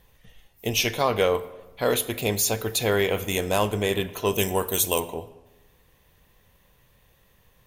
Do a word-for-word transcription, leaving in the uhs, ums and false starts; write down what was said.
In Chicago, Harris became secretary of the Amalgamated Clothing Workers Local.